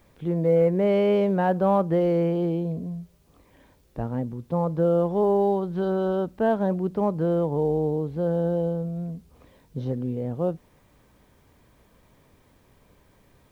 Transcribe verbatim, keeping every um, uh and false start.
plus m'aimer m'adonder. Par un bouton de rose, par un bouton de rose, je lui ai refait.